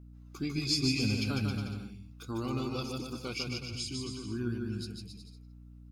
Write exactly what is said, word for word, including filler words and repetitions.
Previously an attorney, Corono left the profession to pursue a career in music.